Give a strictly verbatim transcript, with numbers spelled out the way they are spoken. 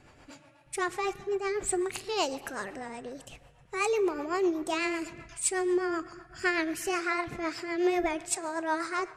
چون فکر میدم شما خیلی کار دارید، ولی مامان میگن شما همیشه حرف همه بچه ها راحت